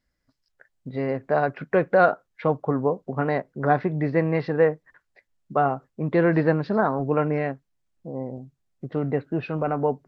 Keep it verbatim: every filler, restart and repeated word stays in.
যে একটা ছোট্ট একটা শপ খুলবো, ওখানে গ্রাফিক ডিজাইন নিয়ে এসে বা ইন্টেরিয়র ডিজাইন আছে না, ওগুলো নিয়ে আহ, কিছু ডেসক্রিপশন বানাবো,